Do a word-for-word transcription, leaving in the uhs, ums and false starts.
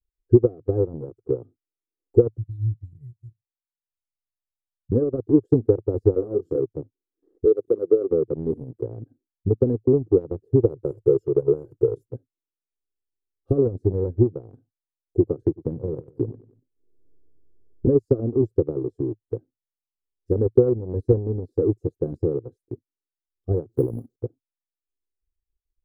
Hyvää päivänjatkoa. Ne ovat yksinkertaisia lauseita, eivätkä ne velvoita mihinkään, mutta ne kumpuavat hyvän tahtoisuuden lähtöistä. Haluan sinulle hyvää, kuka sitten oletkin. Meissä on ystävällisyyttä, ja me toimimme sen nimissä itsestään selvästi, ajattelematta.